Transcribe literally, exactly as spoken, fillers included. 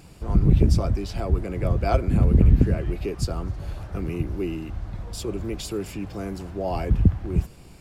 On wickets like this, how we're going to go about it and how we're going to create wickets, um, and we, we sort of mix through a few plans of wide with